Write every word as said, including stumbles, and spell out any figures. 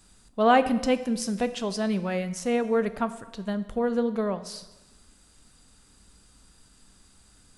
Well, I can take them some victuals anyway, and say a word of comfort to them poor little girls.